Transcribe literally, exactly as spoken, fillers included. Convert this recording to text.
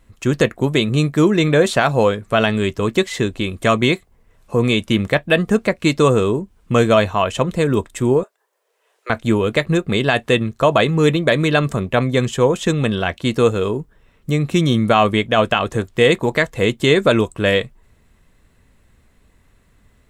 Chủ tịch của Viện Nghiên cứu Liên đới xã hội và là người tổ chức sự kiện cho biết, hội nghị tìm cách đánh thức các Kitô hữu, mời gọi họ sống theo luật Chúa. Mặc dù ở các nước Mỹ Latin có bảy mươi đến bảy mươi lăm phần trăm dân số xưng mình là Kitô hữu, nhưng khi nhìn vào việc đào tạo thực tế của các thể chế và luật lệ,